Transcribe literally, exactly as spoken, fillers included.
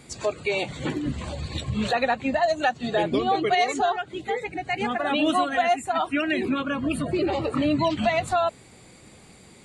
Porque la gratuidad es gratuidad. Ni un peso. No habrá abuso de las inscripciones, no habrá abuso. Ningún peso.